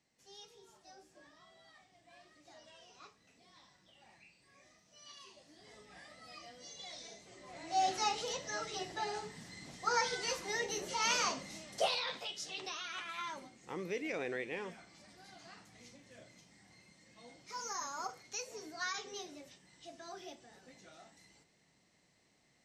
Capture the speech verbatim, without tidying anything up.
See if he's still singing. There's a hippo, hippo. Well, he just moved his head. Get a picture now. I'm videoing right now. Hello, this is live news of Hippo Hippo.